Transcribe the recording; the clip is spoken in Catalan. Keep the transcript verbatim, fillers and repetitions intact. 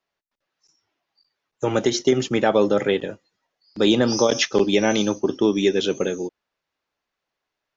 Al mateix temps mirava al darrere, veient amb goig que el vianant inoportú havia desaparegut.